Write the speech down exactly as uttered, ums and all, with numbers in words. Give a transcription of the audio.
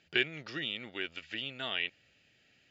Ben Green with V nine.